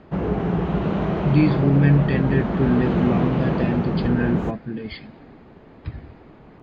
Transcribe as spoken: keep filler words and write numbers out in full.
These women tended to live longer than the general population.